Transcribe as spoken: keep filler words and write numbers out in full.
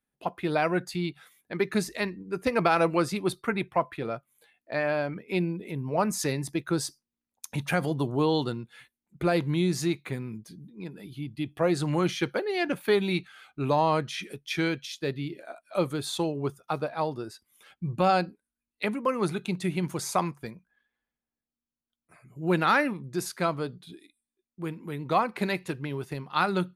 popularity. And because, and the thing about it was he was pretty popular um, in, in one sense, because he traveled the world and played music, and you know, he did praise and worship, and he had a fairly large church that he oversaw with other elders. But everybody was looking to him for something. When I discovered, when when God connected me with him, I looked